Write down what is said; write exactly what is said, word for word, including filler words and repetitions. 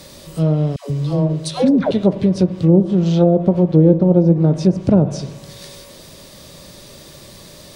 Co jest takiego w pięćset plus, że powoduje tą rezygnację z pracy?